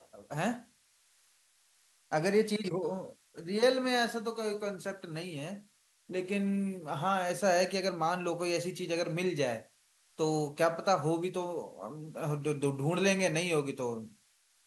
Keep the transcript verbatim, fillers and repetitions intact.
है। अगर ये चीज हो, रियल में ऐसा तो कोई कॉन्सेप्ट नहीं है, लेकिन हाँ ऐसा है कि अगर मान लो कोई ऐसी चीज अगर मिल जाए, तो क्या पता होगी तो हम ढूंढ लेंगे, नहीं होगी तो